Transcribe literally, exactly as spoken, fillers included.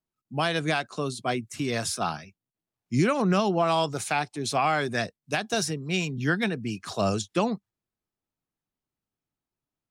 might have got closed by T S I. You don't know what all the factors are. That that doesn't mean you're going to be closed. Don't